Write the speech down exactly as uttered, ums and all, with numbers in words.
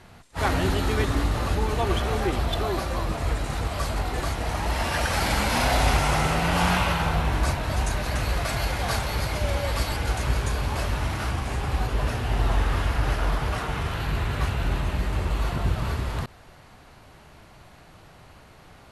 Gaan we dit weer voor lammen snel mee, snel.